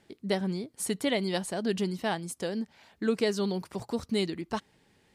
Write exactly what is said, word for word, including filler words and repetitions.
dernier, c'était l'anniversaire de Jennifer Aniston, l'occasion donc pour Courtney de lui parler